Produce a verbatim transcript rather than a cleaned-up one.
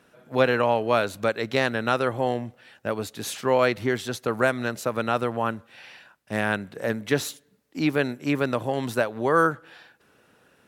what it all was. But again, another home that was destroyed. Here's just the remnants of another one. And and just even even the homes that were